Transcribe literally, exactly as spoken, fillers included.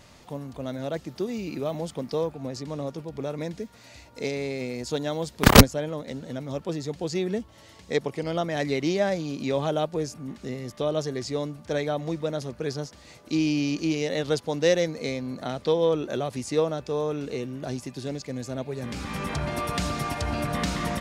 Con, con la mejor actitud y, y vamos con todo, como decimos nosotros popularmente. Eh, soñamos pues, con estar en, lo, en, en la mejor posición posible, eh, porque no en la medallería y, y ojalá pues eh, toda la selección traiga muy buenas sorpresas y, y eh, responder en, en, a toda la afición, a todas las instituciones que nos están apoyando.